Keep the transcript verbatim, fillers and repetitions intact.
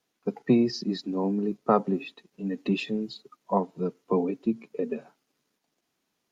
The piece is normally published in editions of the Poetic Edda.